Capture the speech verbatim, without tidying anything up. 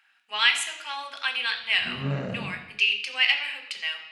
Why so called, I do not know, nor, indeed, do I ever hope to know.